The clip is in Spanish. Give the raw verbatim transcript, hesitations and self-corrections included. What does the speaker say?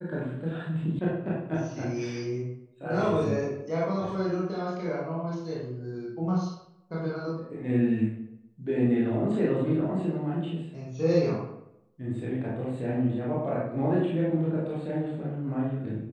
Sí. No, ¿Sabes? pues eh, ya cuando fue la última vez que ganó este el Pumas campeonato. En el, en el once, dos mil once, no manches. En serio. En serio, catorce años, ya va para... No, de hecho ya cumplió catorce años, fue en mayo del